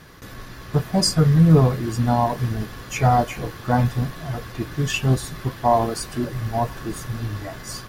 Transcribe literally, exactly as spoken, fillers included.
Professor Milo is now in charge of granting artificial superpowers to Immortus Minions.